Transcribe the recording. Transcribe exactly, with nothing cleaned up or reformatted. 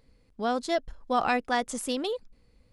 Well, Jip, well, art glad to see me?